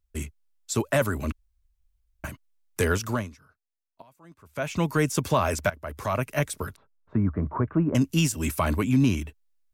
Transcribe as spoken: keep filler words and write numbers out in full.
so everyone. There's Grainger, offering professional-grade supplies backed by product experts so you can quickly and easily find what you need.